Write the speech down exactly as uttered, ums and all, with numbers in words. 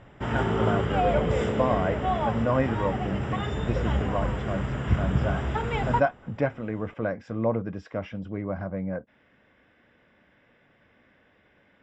capital out there on SPY, and neither of them thinks that this is the right time to transact. And that definitely reflects a lot of the discussions we were having at